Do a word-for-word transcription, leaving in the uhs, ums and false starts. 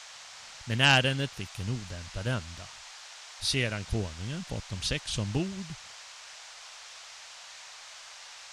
Men ärendet fick en oväntad ända. Sedan konungen fått de sex ombord